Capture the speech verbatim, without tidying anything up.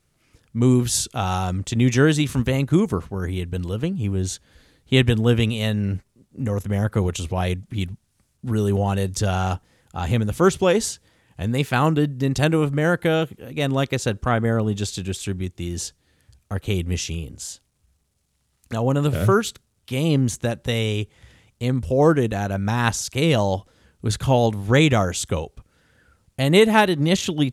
moves um, to New Jersey from Vancouver, where he had been living. He was he had been living in North America, which is why he'd, he'd really wanted uh, uh, him in the first place. And they founded Nintendo of America, again, like I said, primarily just to distribute these arcade machines. Now, one of the okay. first games that they imported at a mass scale was called Radar Scope. And it had initially